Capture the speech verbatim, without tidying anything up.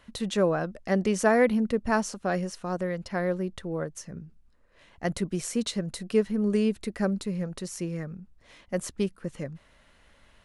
to Joab, and desired him to pacify his father entirely towards him, and to beseech him to give him leave to come to him to see him, and speak with him.